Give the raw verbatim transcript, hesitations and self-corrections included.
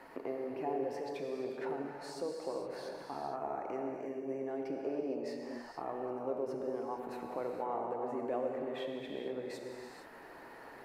In Canada's history, we've come so close. Uh, in, in the nineteen eighties, uh, when the Liberals had been in office for quite a while, there was the Abella Commission, which made a very